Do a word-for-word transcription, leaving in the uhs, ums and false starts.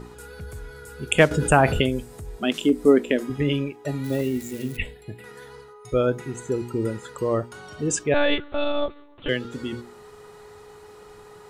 He kept attacking. My keeper kept being amazing. But he still couldn't score. This guy uh, turned to be